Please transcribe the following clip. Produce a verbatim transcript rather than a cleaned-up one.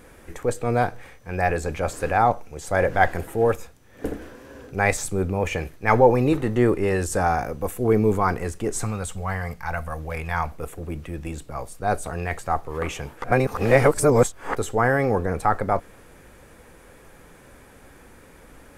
twist on that, and that is adjusted out. We slide it back and forth. Nice smooth motion. Now what we need to do is, uh, before we move on, is get some of this wiring out of our way now before we do these belts. That's our next operation. This wiring we're going to talk about.